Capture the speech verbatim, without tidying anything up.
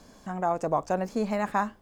ทางเราจะบอกเจ้าหน้าที่ให้นะคะ